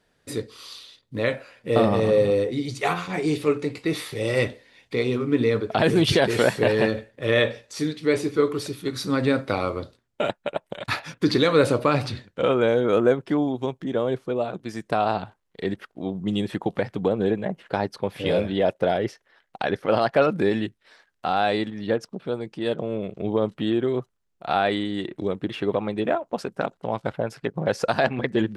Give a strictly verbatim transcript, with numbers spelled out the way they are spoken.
Né? Ah, É, é, e, ah, ele falou que tem que ter fé. Tem, eu me lembro, aí tem não que tinha ter fé. fé. É, se não tivesse fé, o crucifixo não adiantava. Tu te lembra dessa parte? Eu lembro, eu lembro que o vampirão ele foi lá visitar. Ele, ficou- o menino ficou perturbando ele, né? Que ficava desconfiando e É, ia atrás. Aí ele foi lá na casa dele. Aí ele já desconfiando que era um, um vampiro. Aí o vampiro chegou pra mãe dele: Ah, posso entrar pra tomar um café? Não sei o que conversa. Aí a mãe dele